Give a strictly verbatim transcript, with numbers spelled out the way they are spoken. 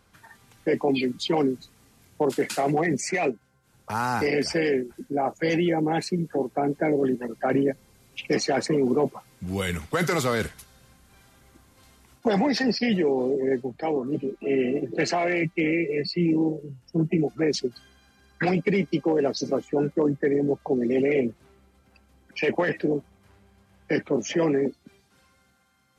de convenciones, porque estamos en Cial, ah, que es eh, la feria más importante agroalimentaria que se hace en Europa. Bueno, cuéntenos a ver. Pues muy sencillo, eh, Gustavo. Mire, eh, usted sabe que he sido en los últimos meses muy crítico de la situación que hoy tenemos con el E L N. Secuestros, extorsiones,